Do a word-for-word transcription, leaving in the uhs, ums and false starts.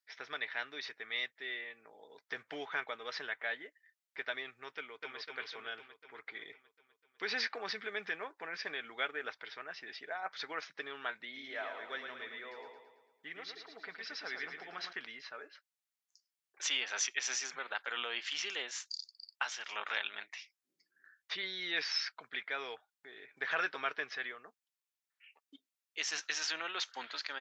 estás manejando y se te meten o te empujan cuando vas en la calle, que también no te lo tomes personal, porque pues es como simplemente, ¿no? Ponerse en el lugar de las personas y decir, ah, pues seguro está teniendo un mal día o igual no me vio. Y no sé, es como que empiezas a vivir un poco más feliz, ¿sabes? Sí, esa sí, esa sí es verdad, pero lo difícil es hacerlo realmente. Sí, es complicado eh, dejar de tomarte en serio, ¿no? Ese es, ese es uno de los puntos que me